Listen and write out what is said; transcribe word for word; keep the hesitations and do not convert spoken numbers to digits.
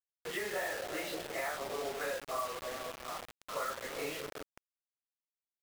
do that, at least have a little bit of clarification